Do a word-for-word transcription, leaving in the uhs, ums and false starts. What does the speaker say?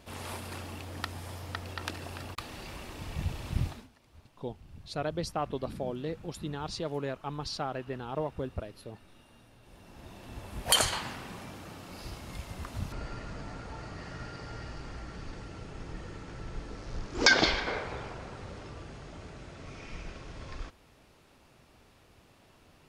Sarebbe stato da folle ostinarsi a voler ammassare denaro a quel prezzo.